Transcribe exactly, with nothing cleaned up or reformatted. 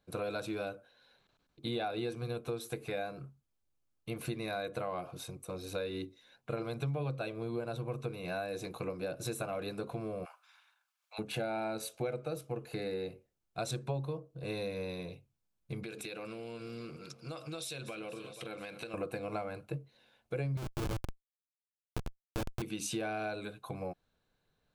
dentro de la ciudad y a diez minutos te quedan infinidad de trabajos. Entonces ahí realmente en Bogotá hay muy buenas oportunidades. En Colombia se están abriendo como muchas puertas porque hace poco eh, invirtieron un, no, no sé el valor realmente, no lo tengo en la mente, pero invirtieron artificial como